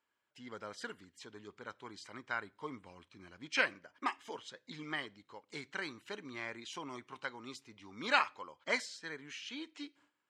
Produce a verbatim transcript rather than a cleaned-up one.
dal servizio degli operatori sanitari coinvolti nella vicenda. Ma forse il medico e i tre infermieri sono i protagonisti di un miracolo: essere riusciti